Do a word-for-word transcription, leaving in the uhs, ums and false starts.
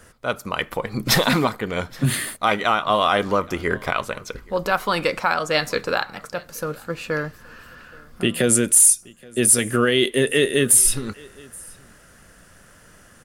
That's my point. I'm not gonna. I, I I'd love to hear Kyle's answer. We'll definitely get Kyle's answer to that next episode for sure. Because it's it's a great it, it, it's